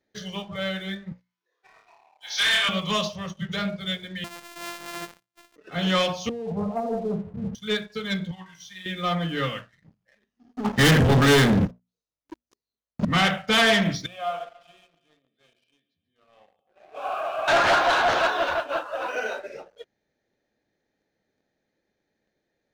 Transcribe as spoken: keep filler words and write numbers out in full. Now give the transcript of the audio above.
opleiding. Je zei dat het was voor studenten in de media. En je had zo voor oude groepslid te introduceren in lange jurk. Geen probleem. Maar times, they are changing their shit, you know.